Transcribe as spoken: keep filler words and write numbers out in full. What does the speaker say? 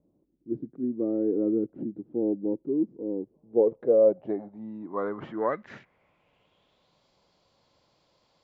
basically buy another three to four bottles of vodka, Jack D, whatever she wants.